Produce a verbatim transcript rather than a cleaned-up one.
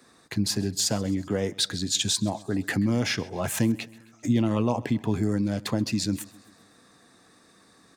considered selling your grapes because it's just not really commercial. I think, you know, a lot of people who are in their twenties and